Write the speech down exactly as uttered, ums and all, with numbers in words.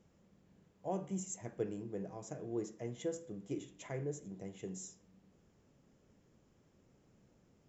all this is happening when the outside world is anxious to gauge China's intentions